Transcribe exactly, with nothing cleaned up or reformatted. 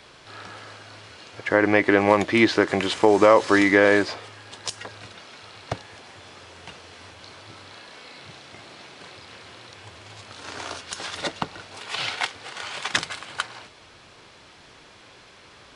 I try to make it in one piece that can just fold out for you guys.